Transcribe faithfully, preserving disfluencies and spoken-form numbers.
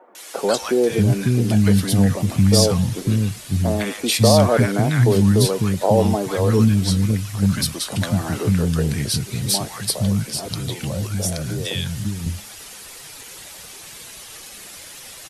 collective and then my personal control. And he saw I had a knack for it, so like all my relatives when Christmas would come around, go to her birthdays and game sports and all that stuff.